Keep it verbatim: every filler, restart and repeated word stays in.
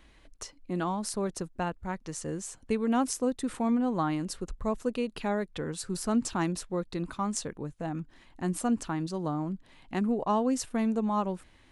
in all sorts of bad practices, they were not slow to form an alliance with profligate characters who sometimes worked in concert with them, and sometimes alone, and who always framed the model